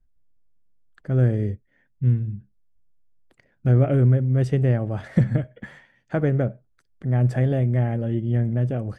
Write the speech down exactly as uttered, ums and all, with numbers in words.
ก็เลยอืมเลยว่าเออไม่ไม่ใช่แนวว่ะถ้าเป็นแบบงานใช้แรงงานอะไรอย่างเงี้ยยังน่าจะโอ